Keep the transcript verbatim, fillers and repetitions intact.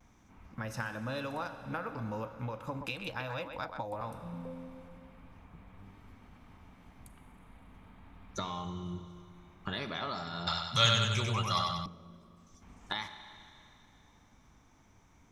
Mày xài là mê luôn á, nó rất là mượt, mượt không kém gì iOS của Apple đâu. Còn hồi nãy bảo là bên mình chung mình còn